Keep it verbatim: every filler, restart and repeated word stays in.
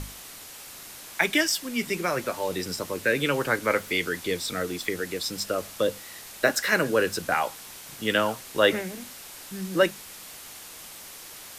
I guess when you think about like the holidays and stuff like that, you know, we're talking about our favorite gifts and our least favorite gifts and stuff, but that's kind of what it's about, you know, like, mm-hmm. Mm-hmm. like